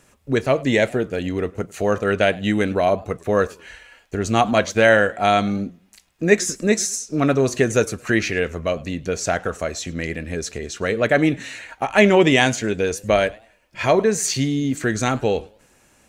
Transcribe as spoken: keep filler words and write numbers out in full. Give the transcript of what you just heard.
without the effort that you would have put forth, or that you and Rob put forth, there's not much there. Um, Nick's, Nick's one of those kids that's appreciative about the, the sacrifice you made in his case, right? Like, I mean, I know the answer to this, but how does he, for example,